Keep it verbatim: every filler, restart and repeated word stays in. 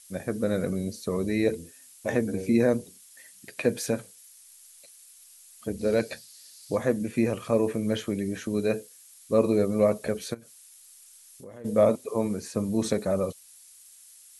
بحب أنا من السعودية، بحب فيها الكبسة، خد بالك، وأحب فيها الخروف المشوي اللي بيشوه ده برضه بيعملوه على الكبسة، وأحب عندهم السمبوسك على